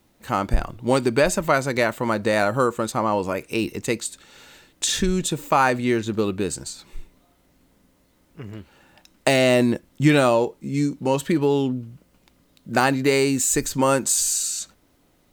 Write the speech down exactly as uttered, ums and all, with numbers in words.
compound. One of the best advice I got from my dad, I heard from the time I was like eight. It takes two to five years to build a business. Mm-hmm. And, you know, you most people, ninety days, six months,